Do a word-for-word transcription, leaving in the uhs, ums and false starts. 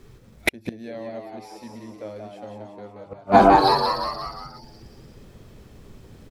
che ti dia una flessibilità, diciamo, per